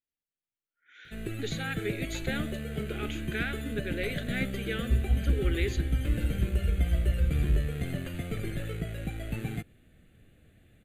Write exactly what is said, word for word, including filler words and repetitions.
De saak wie útsteld om de advokaten de gelegenheid te jaan om te oerlizzen.